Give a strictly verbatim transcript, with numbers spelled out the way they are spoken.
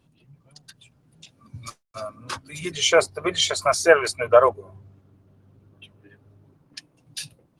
Ну, ты едешь сейчас, ты выйдешь сейчас на сервисную дорогу.